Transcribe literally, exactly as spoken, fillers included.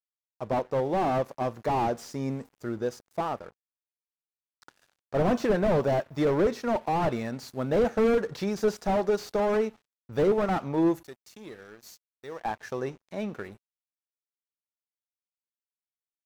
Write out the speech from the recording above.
about the love of God seen through this Father. But I want you to know that the original audience, when they heard Jesus tell this story, they were not moved to tears. They were actually angry.